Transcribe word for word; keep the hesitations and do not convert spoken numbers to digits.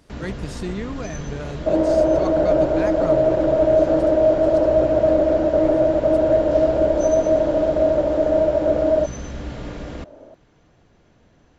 Great to see you, and uh, let's talk about the background of the company first of all.